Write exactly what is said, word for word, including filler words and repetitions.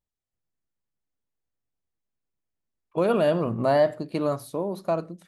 Foi, eu lembro. Na época que lançou, os caras tudo